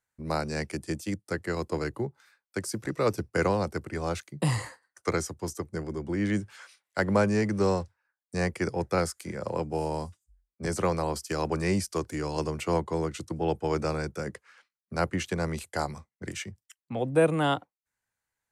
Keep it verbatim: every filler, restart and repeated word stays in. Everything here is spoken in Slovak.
má nejaké deti takéhoto veku, tak si pripravte pero na tie prihlášky, ktoré sa postupne budú blížiť. Ak má niekto nejaké otázky alebo nezrovnalosti alebo neistoty ohľadom čohokoľvek, čo tu bolo povedané, tak napíšte nám ich kam, Ríši. Moderna